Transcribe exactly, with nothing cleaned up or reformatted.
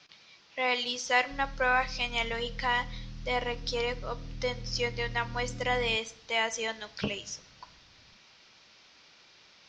Realizar una prueba genealógica de requiere obtención de una muestra de este ácido nucleico.